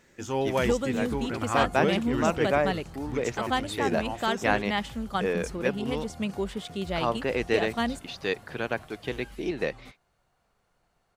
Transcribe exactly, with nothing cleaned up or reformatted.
is always difficult and hard work irrespective of şeyler. Yani e, ve bunu kavga ederek, işte kırarak, dökerek değil de